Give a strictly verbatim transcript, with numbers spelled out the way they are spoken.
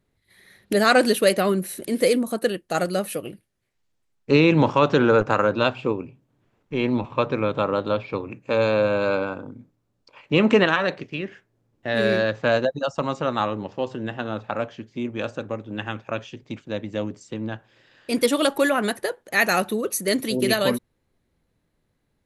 نتعرض لشوية عنف. انت ايه المخاطر اللي بتتعرض لها في شغلك؟ ايه المخاطر اللي بتعرض لها في شغلي ايه المخاطر اللي بتعرض لها في شغلي آه... يمكن العدد كتير. امم. آه... فده بيأثر مثلا على المفاصل، ان احنا ما نتحركش كتير، بيأثر برضو ان احنا ما نتحركش كتير، فده بيزود السمنة. انت شغلك كله على المكتب، قاعد على طول سيدنتري كده شغلي لغاية؟ كله